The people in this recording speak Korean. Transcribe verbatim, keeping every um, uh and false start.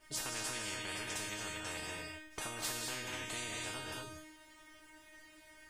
산에서 예배를 드리는 날 당신들 유대인들은